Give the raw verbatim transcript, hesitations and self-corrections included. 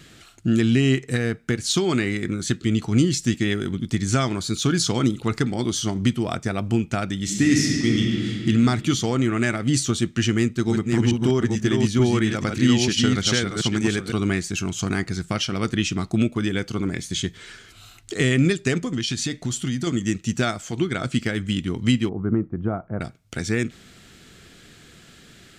le eh, persone, ad esempio i nikonisti che utilizzavano sensori Sony, in qualche modo si sono abituati alla bontà degli stessi, quindi il marchio Sony non era visto semplicemente come produttore di televisori, lavatrici, eccetera, eccetera, insomma di elettrodomestici, non so neanche se faccia lavatrici, ma comunque di elettrodomestici. E nel tempo invece si è costruita un'identità fotografica e video, video ovviamente già era presente